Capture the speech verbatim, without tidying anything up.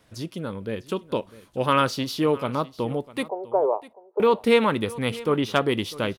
時期なのでちょっとお話ししようかなと思って、今回はそれをテーマにですね一人喋りしたい